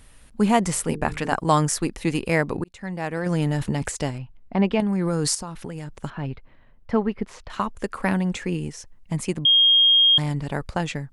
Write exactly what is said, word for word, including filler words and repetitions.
We had to sleep after that long sweep through the air, but we turned out early enough next day, and again we rose softly up the height, till we could top the crowning trees and see the land at our pleasure.